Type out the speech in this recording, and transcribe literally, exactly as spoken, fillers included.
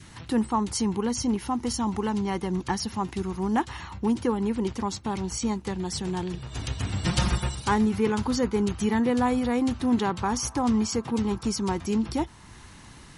toy ny famotsim-bola sy ny fampiasam-bola miady amin'ny asa fampiroroana hoy ny teo anivon'ny Transparency International. Any ivelany kosa dia nidiran'ny lehilahy iray nitondra basy tao amin'ny sekoly ny ankizy madinika